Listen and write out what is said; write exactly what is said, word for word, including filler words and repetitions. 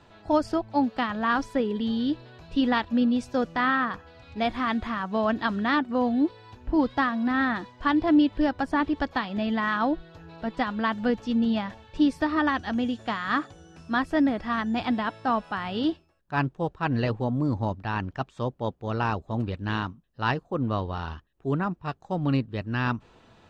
โฆษกองค์การลาวเสรีที่รัฐมินนิโซตาและทานถาวรอำนาจวงศ์ผู้ต่างหน้าพันธมิตรเพื่อประชาธิปไตยในลาวประจำรัฐเวอร์จิเนียที่สหรัฐอเมริกามาเสนอทานในอันดับต่อไปการพัวพันและหัวมือหอบด้านกับสปป.ลาวของเวียดนามหลายคนว่าว่าผู้นำพรรคคอมมิวนิสต์เวียดนาม